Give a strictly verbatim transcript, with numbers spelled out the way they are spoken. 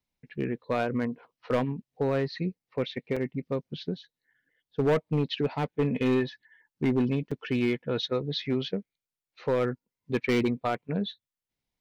requirement from O I C for security purposes. So what needs to happen is we will need to create a service user for the trading partners.